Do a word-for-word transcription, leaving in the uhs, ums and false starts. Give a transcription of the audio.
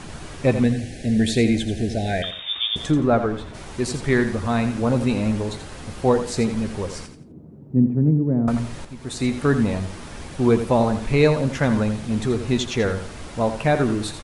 Edmund and Mercedes with his eye. The two lovers disappeared behind one of the angles of Fort Saint Nicholas. Then turning around, he perceived Ferdinand, who had fallen pale and trembling into his chair, while Caderousse